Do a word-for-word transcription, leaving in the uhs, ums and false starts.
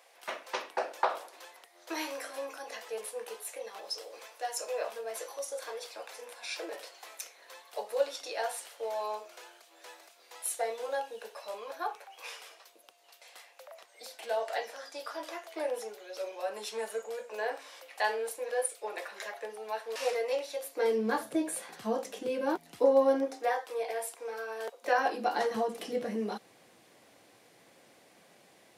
Meinen grünen Kontaktlinsen geht es genauso. Da ist irgendwie auch eine weiße Kruste dran. Ich glaube, die sind verschimmelt. Obwohl ich die erst vor zwei Monaten bekommen habe. Ich glaube einfach, die Kontaktlinsenlösung war nicht mehr so gut, ne? Dann müssen wir das ohne Kontaktlinsen machen. Okay, dann nehme ich jetzt meinen Mastix Hautkleber und werde mir erstmal da überall Hautkleber hinmachen.